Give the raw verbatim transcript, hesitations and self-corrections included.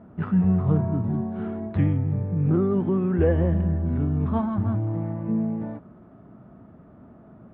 Tu me relèveras.